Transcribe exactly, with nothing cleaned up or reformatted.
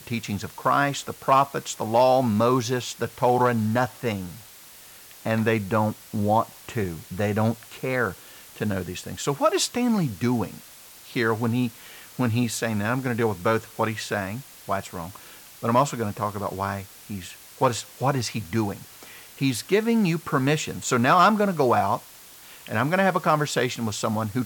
teachings of Christ, the prophets, the law, Moses, the Torah, nothing. And they don't want to. They don't care to know these things. So what is Stanley doing here when he when he's saying that? I'm going to deal with both what he's saying, why it's wrong, but I'm also going to talk about why he's, what is what is he doing? He's giving you permission. So now I'm going to go out and I'm going to have a conversation with someone who